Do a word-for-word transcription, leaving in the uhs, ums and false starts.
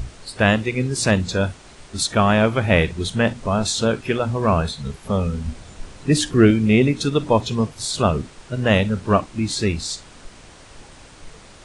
Standing in the centre, the sky overhead was met by a circular horizon of foam. This grew nearly to the bottom of the slope, and then abruptly ceased.